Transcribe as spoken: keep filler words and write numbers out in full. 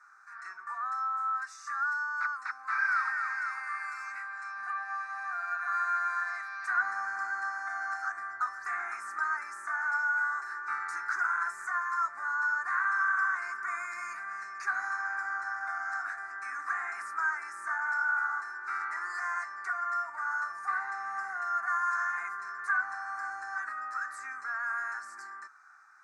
and wash away what I've done. I'll face myself to cross out what I've become, erase myself and let go of what I've done, put to rest.